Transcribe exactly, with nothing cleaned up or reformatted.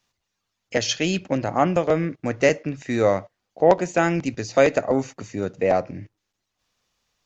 Er schrieb unter anderem Motetten für Chorgesang, die bis heute aufgeführt werden.